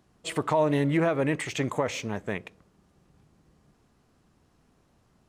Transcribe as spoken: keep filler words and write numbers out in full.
for calling in. You have an interesting question, I think.